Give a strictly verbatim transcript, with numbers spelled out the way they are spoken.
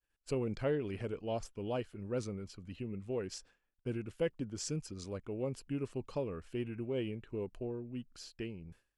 So entirely had it lost the life and resonance of the human voice that it affected the senses like a once beautiful color faded away into a poor, weak stain.